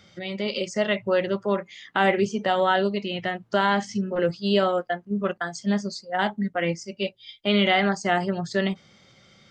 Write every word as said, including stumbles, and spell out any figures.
Realmente ese recuerdo por haber visitado algo que tiene tanta simbología o tanta importancia en la sociedad, me parece que genera demasiadas emociones.